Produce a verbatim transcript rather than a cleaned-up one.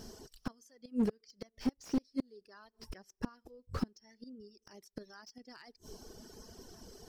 Außerdem wirkte der päpstliche Legat Gasparo Contarini als Berater der Altgläubigen.